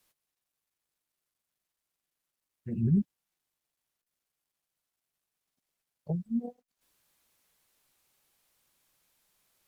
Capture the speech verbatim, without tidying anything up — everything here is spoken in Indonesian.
Mhm. Oh.